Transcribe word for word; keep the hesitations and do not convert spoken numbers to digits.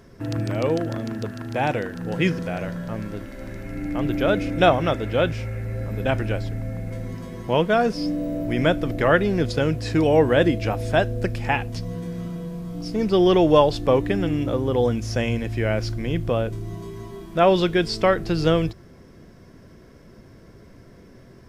No, I'm the batter. Well, he's the batter. I'm the... I'm the judge? No, I'm not the judge. I'm the Dapper Jester. Well, guys, we met the Guardian of Zone two already, Japhet the Cat. Seems a little well-spoken and a little insane if you ask me, but that was a good start to Zone two.